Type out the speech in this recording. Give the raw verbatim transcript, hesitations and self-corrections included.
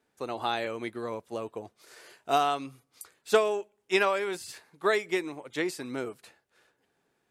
Ohio, and we grew up local. Um, so, you know, it was great getting, Jason moved.